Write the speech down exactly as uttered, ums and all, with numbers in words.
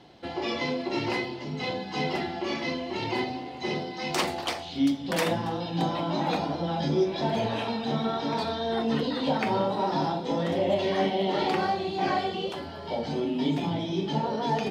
一山二山二山越え奥に咲いた